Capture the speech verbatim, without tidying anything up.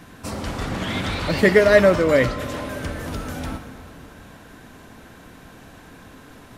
Okay, good, I know the way.